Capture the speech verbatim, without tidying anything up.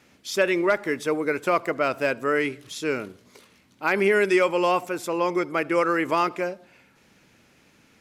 setting records, so we're going to talk about that very soon. I'm here in the Oval Office along with my daughter Ivanka.